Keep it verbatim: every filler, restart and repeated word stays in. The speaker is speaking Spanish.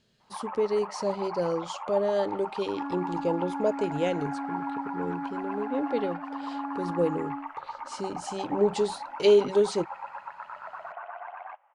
súper exagerados para lo que implican los materiales, como que no entiendo muy bien, pero pues bueno, sí, sí, muchos eh, los